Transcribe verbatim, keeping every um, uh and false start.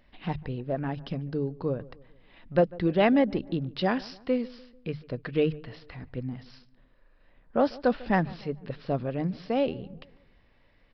happy when I can do good, but to remedy injustice is the greatest happiness. Rostov fancied the sovereign saying,